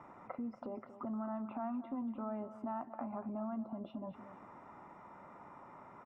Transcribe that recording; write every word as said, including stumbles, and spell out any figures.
acoustics, then when I'm trying to enjoy a snack I have no intention of